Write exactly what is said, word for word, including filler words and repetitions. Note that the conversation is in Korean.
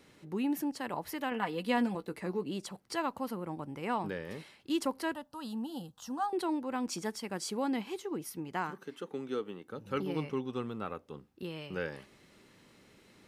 무임승차를 없애달라 얘기하는 것도 결국 이 적자가 커서 그런 건데요. 네. 이 적자를 또 이미 중앙정부랑 지자체가 지원을 해주고 있습니다. 그렇겠죠. 공기업이니까. 결국은 예. 돌고 돌면 나랏돈. 예. 네.